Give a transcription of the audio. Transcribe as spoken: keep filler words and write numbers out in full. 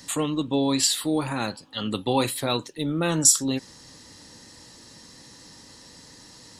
from the boy's forehead, and the boy felt immensely